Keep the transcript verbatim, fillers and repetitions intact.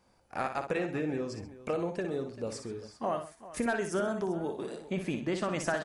a aprender mesmo, para não ter medo das coisas. Ó, finalizando, enfim, deixa uma mensagem